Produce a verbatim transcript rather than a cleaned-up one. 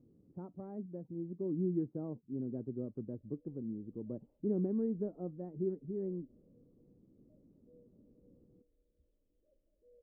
top prize, best musical. You yourself, you know, got to go up for best book of a musical. But, you know, memories of, of that, hear, hearing...